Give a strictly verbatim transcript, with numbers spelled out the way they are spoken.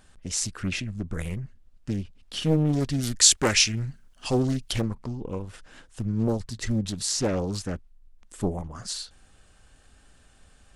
a secretion of the brain, the cumulative expression, wholly chemical, of the multitudes of cells that form us.